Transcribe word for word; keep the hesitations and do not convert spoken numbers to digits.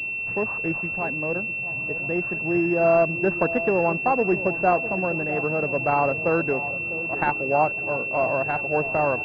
push A C type motor. It's basically, um, this particular one probably puts out somewhere in the neighborhood of about a third to a half a watt or, or a half a horsepower of